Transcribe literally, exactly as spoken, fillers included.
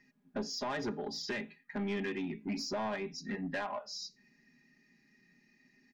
A sizable Sikh community resides in Dallas.